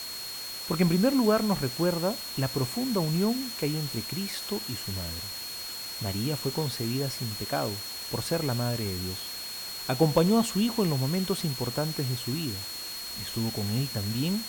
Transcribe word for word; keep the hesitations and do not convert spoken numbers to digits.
Porque en primer lugar nos recuerda la profunda unión que hay entre Cristo y su madre. María fue concebida sin pecado, por ser la madre de Dios. Acompañó a su hijo en los momentos importantes de su vida. Estuvo con él también